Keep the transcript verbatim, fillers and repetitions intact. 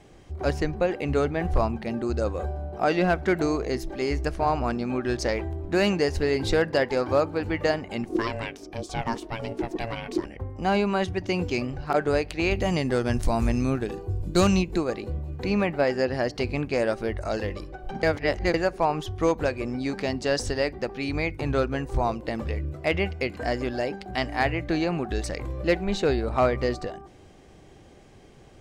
A simple enrollment form can do the work. All you have to do is place the form on your Moodle site. Doing this will ensure that your work will be done in five minutes instead of spending fifty minutes on it. Now you must be thinking, how do I create an enrollment form in Moodle? Don't need to worry. Team Advisor has taken care of it already. With the Forms Pro plugin, you can just select the pre-made enrollment form template, edit it as you like and add it to your Moodle site. Let me show you how it is done.